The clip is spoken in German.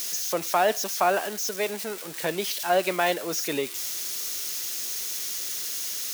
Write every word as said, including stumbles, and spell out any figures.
ist von Fall zu Fall anzuwenden und kann nicht allgemein ausgelegt werden.